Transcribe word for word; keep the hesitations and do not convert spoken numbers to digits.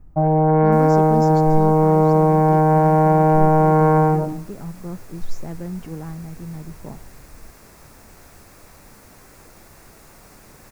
Number sequence is T five seven eight nine two. Date of birth is seventh July nineteen ninety-four.